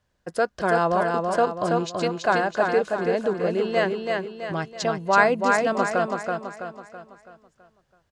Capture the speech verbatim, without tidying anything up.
ताचो थळावो उत्सव अनिश्चित काळा खातीर फुडें धुकलिल्ल्यान मातशें वायट दिसलां म्हाका.